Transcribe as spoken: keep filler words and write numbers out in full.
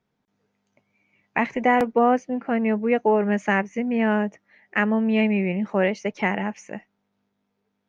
وقتی در رو باز میکنی و بوی قرمه سبزی میاد، اما میای میبینی خورشت کرفسه.